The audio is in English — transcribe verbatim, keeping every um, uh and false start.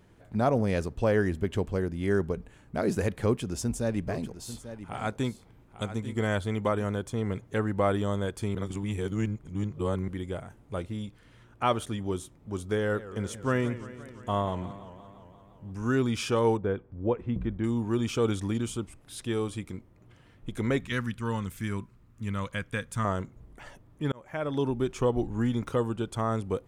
Not only as a player, he's Big twelve Player of the Year, but now he's the head coach of the Cincinnati Bengals. Cincinnati Bengals. I think I think you can ask anybody on that team, and everybody on that team, because we had, we didn't be the guy. Like, he obviously was was there in the spring, um, really showed that what he could do, really showed his leadership skills. He can he can make every throw on the field, you know, at that time. You know, had a little bit trouble reading coverage at times, but